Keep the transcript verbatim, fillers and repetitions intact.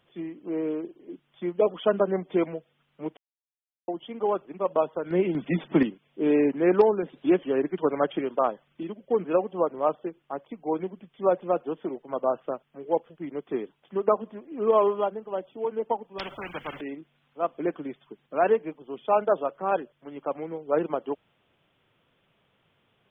tida kushanda nemutemo uchinge wadzimba basa neindiscipline nelawless behavior iri kuitwa nemachiremba aya iri kukonzera kuti vanhu vase hatigoni kuti tivati vadzoserwe kumabasa munguva pfupi inotevera. Tinoda kuti ivavo vanenge vachionekwa kuti vari kuenda pamberi vablacklistwe varege kuzoshanda zvakare munyika muno vari madhokota.